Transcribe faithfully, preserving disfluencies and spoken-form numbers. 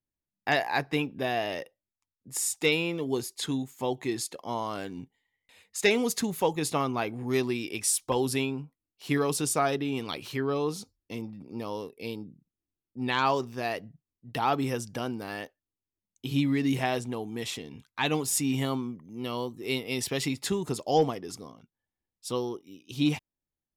I, I think that Staind was too focused on Staind was too focused on like really exposing hero society and like heroes, and you know, and now that Dabi has done that, he really has no mission. I don't see him, you know, and, and especially too because All Might is gone, so he